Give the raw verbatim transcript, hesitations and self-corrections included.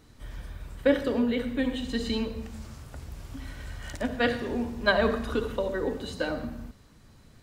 Vechten om lichtpuntjes te zien. En vechten om na elke terugval weer op te staan.